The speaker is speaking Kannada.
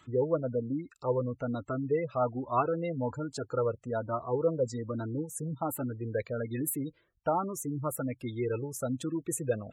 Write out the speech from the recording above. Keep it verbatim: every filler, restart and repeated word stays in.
ಯೌವನದಲ್ಲಿ ಅವನು ತನ್ನ ತಂದೆ ಹಾಗೂ ಆರನೇ ಮೊಘಲ್ ಚಕ್ರವರ್ತಿಯಾದ ಔರಂಗಜೇಬನನ್ನು ಸಿಂಹಾಸನದಿಂದ ಕೆಳಗಿಳಿಸಿ ತಾನು ಸಿಂಹಾಸನಕ್ಕೆ ಏರಲು ಸಂಚು ರೂಪಿಸಿದನು.